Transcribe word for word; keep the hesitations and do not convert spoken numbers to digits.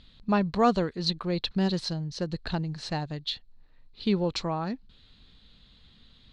"My brother is a great medicine," said the cunning savage. "He will try?"